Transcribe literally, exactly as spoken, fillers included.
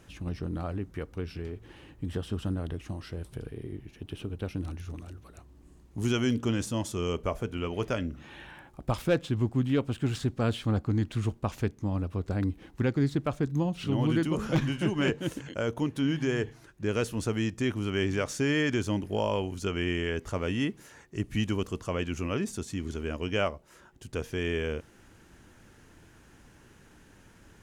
régionale, et puis après j'ai exercé au sein de la rédaction en chef et j'ai été secrétaire général du journal. Voilà. Vous avez une connaissance euh, parfaite de la Bretagne. Parfaite, c'est beaucoup dire, parce que je ne sais pas si on la connaît toujours parfaitement, la Bretagne. Vous la connaissez parfaitement? Non, du tout, du tout, mais euh, compte tenu des, des responsabilités que vous avez exercées, des endroits où vous avez travaillé, et puis de votre travail de journaliste aussi, vous avez un regard tout à fait... Euh,